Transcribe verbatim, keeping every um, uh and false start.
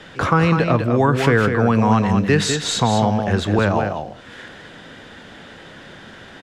kind of warfare going on in this psalm as well.